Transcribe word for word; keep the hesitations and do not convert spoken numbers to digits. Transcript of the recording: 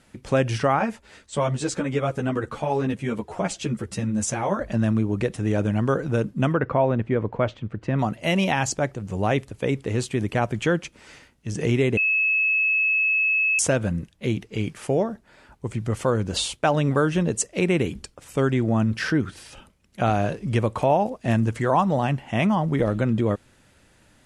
pledge drive. So I'm just going to give out the number to call in if you have a question for Tim this hour, and then we will get to the other number. The number to call in if you have a question for Tim on any aspect of the life, the faith, the history of the Catholic Church is eight eight eight, seven eight eight four. Or if you prefer the spelling version, it's eight eight eight, three one, truth. Uh, give a call, and if you're on the line, hang on. We are going to do our